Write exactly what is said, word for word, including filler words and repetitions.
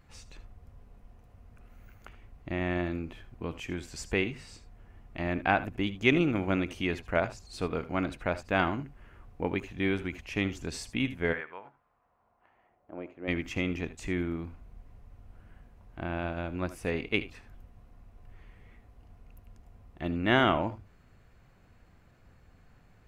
And we'll choose the space. And at the beginning of when the key is pressed, so that when it's pressed down, what we could do is we could change the speed variable. And we could maybe change it to, um, let's say, eight. And now,